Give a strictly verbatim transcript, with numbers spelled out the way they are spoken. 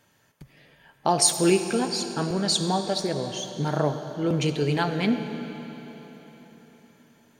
Els fol·licles amb unes moltes llavors, marró, longitudinalment